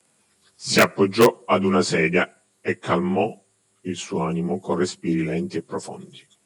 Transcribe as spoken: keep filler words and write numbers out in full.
Si appoggiò ad una sedia e calmò il suo animo con respiri lenti e profondi.